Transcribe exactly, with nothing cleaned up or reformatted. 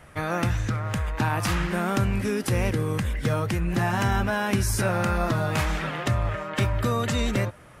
아직 넌 그대로 여기 남아있어. 잊고 지냈